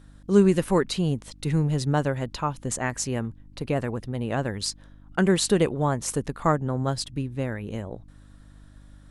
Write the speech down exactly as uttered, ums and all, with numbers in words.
Louis the Fourteenth, to whom his mother had taught this axiom, together with many others, understood at once that the cardinal must be very ill.